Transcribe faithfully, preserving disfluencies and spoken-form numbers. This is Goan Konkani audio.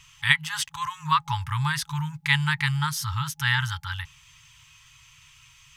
ऍडजस्ट करूंक वा कॉम्प्रोमायज करूंक केन्ना केन्ना सहज तयार जाताले.